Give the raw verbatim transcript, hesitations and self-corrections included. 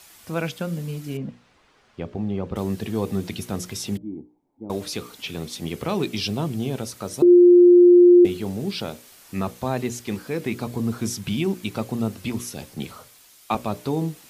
новорожденными идеями. Я помню, я брал интервью одной дагестанской семьи. Я у всех членов семьи брал, и жена мне рассказала, ее мужа напали скинхеды, и как он их избил, и как он отбился от них. А потом